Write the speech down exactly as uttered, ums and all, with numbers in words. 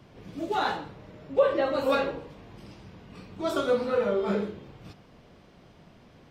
Mkwana. Ngoja kwa sababu. Kwa sababu mkwana.